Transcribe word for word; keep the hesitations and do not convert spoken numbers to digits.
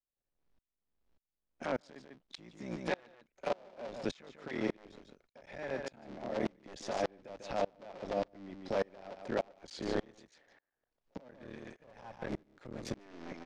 Uh, so do you think that uh, as the show creators ahead of time already decided that's how that was all going to be played out throughout the series? Or did it happen coincidentally?